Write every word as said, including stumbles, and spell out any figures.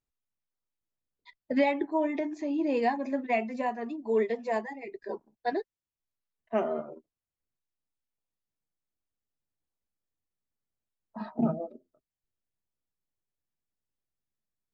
Red golden सही रहेगा, मतलब रेड ज्यादा नहीं, गोल्डन ज्यादा रेड कम, है ना। हाँ हाँ।